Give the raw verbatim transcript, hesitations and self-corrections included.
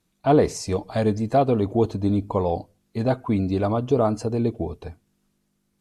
Alessio ha ereditato le quote di Niccolò ed ha quindi la maggioranza delle quote.